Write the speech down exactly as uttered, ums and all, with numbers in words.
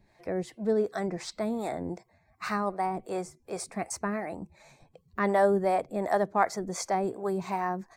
really understand how that is, is transpiring. I know that in other parts of the state we have